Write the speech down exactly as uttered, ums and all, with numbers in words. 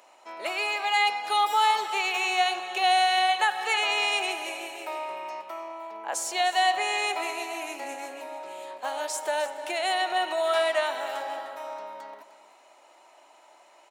Libre como el día en que nací, así he de vivir hasta que me muera.